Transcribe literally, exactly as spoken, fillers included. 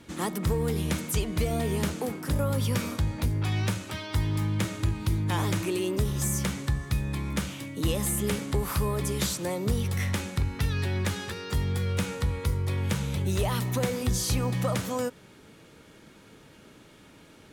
От боли тебя я укрою. Оглянись, если уходишь на миг. Я полечу, поплыву.